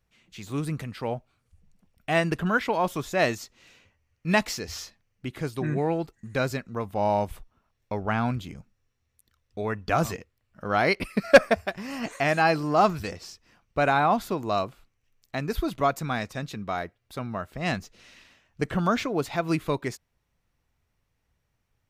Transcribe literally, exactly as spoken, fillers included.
She's losing control. And the commercial also says, Nexus, because the mm. world doesn't revolve around you. Or does oh. it? Right? And I love this. But I also love, and this was brought to my attention by some of our fans, the commercial was heavily focused